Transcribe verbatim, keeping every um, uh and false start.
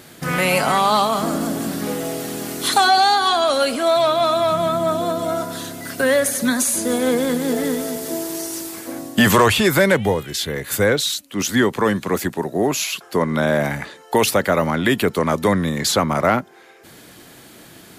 May all oh, your Christmases. Η βροχή δεν εμπόδισε χθες τους δύο πρώην πρωθυπουργούς, τον ε, Κώστα Καραμανλή και τον Αντώνη Σαμαρά,